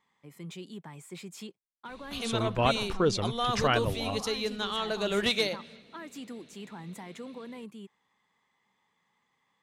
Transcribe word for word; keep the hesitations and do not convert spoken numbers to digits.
So we bought Prism to try the law.